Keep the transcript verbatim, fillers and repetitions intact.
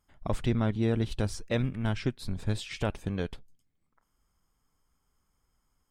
auf dem alljährlich das Emdener Schützenfest stattfindet.